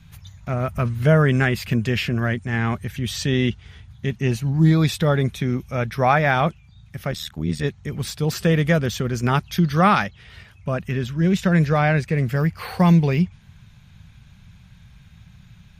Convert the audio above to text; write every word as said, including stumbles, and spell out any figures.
uh, a very nice condition right now. If you see, it is really starting to uh, dry out. If I squeeze it, it will still stay together, so it is not too dry. But it is really starting to dry out. It's getting very crumbly.